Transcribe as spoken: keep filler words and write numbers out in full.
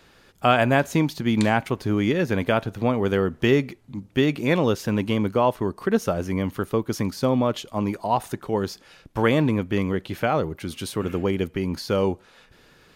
Uh, and that seems to be natural to who he is. And it got to the point where there were big, big analysts in the game of golf who were criticizing him for focusing so much on the off-the-course branding of being Rickie Fowler, which was just sort of the weight of being so